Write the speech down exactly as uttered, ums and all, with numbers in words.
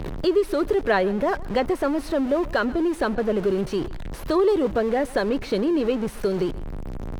ఇది సూత్రప్రాయంగా గత సంవత్సరంలో కంపెనీ సంపదల గురించి స్థూల రూపంగా సమీక్షని నివేదిస్తుంది.